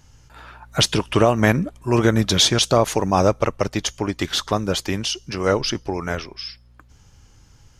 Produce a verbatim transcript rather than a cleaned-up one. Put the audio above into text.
Estructuralment, l'organització estava formada per partits polítics clandestins jueus i polonesos.